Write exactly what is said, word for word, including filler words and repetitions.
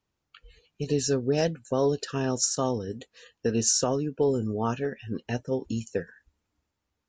It is a red volatile solid that is soluble in water and ethyl ether.